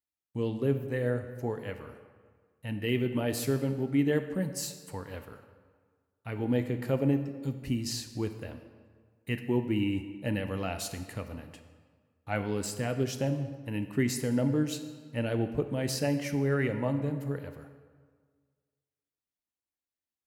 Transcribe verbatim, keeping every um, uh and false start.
will live there forever, and David my servant will be their prince forever. I will make a covenant of peace with them. It will be an everlasting covenant. I will establish them and increase their numbers, and I will put my sanctuary among them forever.